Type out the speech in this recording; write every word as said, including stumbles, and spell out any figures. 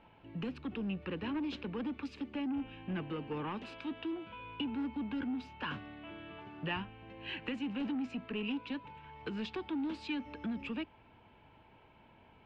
Детското ни предаване ще бъде посветено на благородството и благодарността. Да, тези две думи си приличат, защото носят на човек